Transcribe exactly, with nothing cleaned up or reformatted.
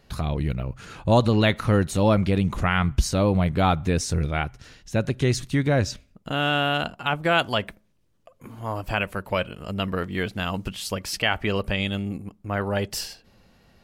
how, you know, oh, the leg hurts, oh, I'm getting cramps, oh my God, this or that. Is that the case with you guys? Uh, I've got like, well, I've had it for quite a number of years now, but just like scapular pain in my right